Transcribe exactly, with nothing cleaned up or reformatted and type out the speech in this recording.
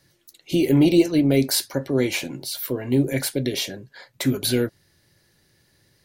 He immediately makes preparations for a new expedition to observe